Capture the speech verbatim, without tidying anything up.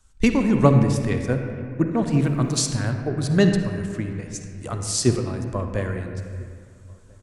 People who run this theatre would not even understand what was meant by a free list, the uncivilized barbarians.